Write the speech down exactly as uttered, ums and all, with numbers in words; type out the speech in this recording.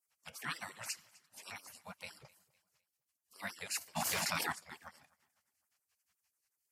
It's very nice. It would be very useful.